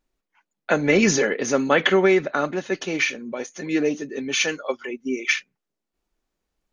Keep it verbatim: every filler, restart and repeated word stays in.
A maser is a microwave amplification by stimulated emission of radiation.